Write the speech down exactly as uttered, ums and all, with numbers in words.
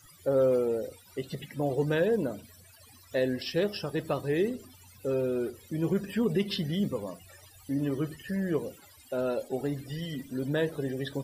euh, est typiquement romaine. Elle cherche à réparer euh, une rupture d'équilibre, une rupture, euh, aurait dit le maître des jurisconsultes,